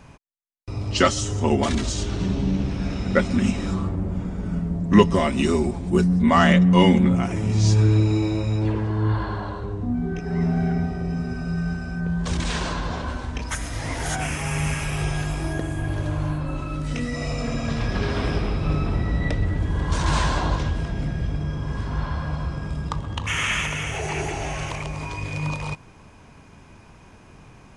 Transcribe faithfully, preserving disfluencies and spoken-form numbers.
Just for once, let me look on you with my own eyes.